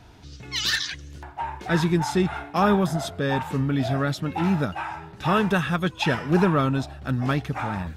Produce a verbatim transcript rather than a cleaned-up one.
As you can see, I wasn't spared from Millie's harassment either. Time to have a chat with her owners and make a plan.